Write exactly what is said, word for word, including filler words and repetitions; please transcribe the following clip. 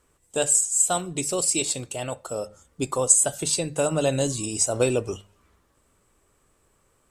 Thus, some dissociation can occur because sufficient thermal energy is available.